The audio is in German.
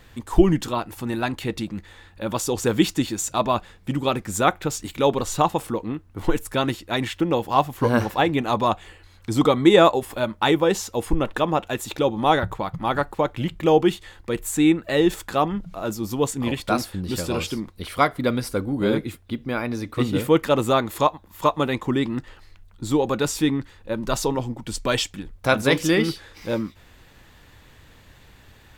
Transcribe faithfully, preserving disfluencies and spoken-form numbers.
den Kohlenhydraten, von den langkettigen, äh, was auch sehr wichtig ist. Aber wie du gerade gesagt hast, ich glaube, dass Haferflocken, wir wollen jetzt gar nicht eine Stunde auf Haferflocken drauf eingehen, aber sogar mehr auf ähm, Eiweiß auf hundert Gramm hat, als ich glaube Magerquark. Magerquark liegt, glaube ich, bei zehn, elf Gramm, also sowas in die auch Richtung. Das finde ich müsste das stimmen. Ich frage wieder Mister Google, äh, ich, gib mir eine Sekunde. Ich, ich wollte gerade sagen, frag, frag mal deinen Kollegen. So, aber deswegen, ähm, das ist auch noch ein gutes Beispiel. Tatsächlich? Ähm,